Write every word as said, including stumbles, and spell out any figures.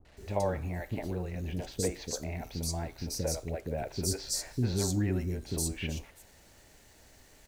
guitar in here. I can't really, there's no space for amps and mics and setup like that. So this, this is a really good solution.